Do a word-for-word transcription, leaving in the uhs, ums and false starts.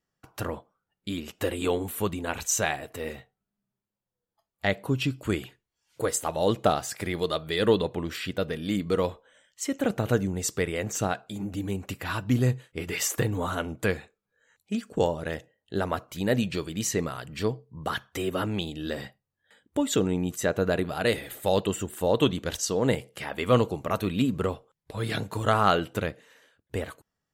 Il trionfo di Narsete. Eccoci qui. Questa volta scrivo davvero dopo l'uscita del libro. Si è trattata di un'esperienza indimenticabile ed estenuante. Il cuore, la mattina di giovedì sei maggio, batteva a mille. Poi sono iniziate ad arrivare foto su foto di persone che avevano comprato il libro, poi ancora altre. Per